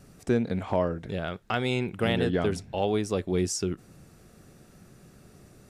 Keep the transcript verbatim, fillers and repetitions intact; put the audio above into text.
often and hard. Yeah, I mean, granted, there's always like ways to